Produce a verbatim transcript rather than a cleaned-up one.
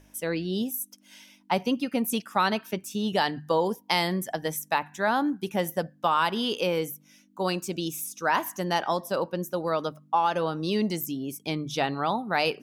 or yeast. I think you can see chronic fatigue on both ends of the spectrum because the body is going to be stressed, and that also opens the world of autoimmune disease in general, right?